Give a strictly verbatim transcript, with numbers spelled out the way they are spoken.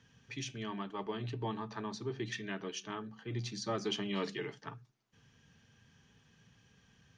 پیش می آمد و با اینکه با آنها تناسب فکری نداشتم، خیلی چیزها ازشان یاد گرفتم.